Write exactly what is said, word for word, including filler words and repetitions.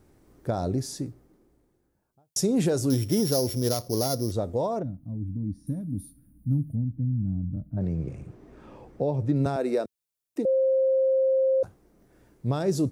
cálice. Assim, Jesus diz aos miraculados agora, aos dois cegos, não contem nada a ninguém. Ordinariamente, mas o